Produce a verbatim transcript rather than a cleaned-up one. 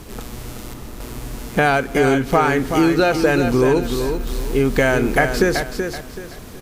Here you will find users and groups. You can access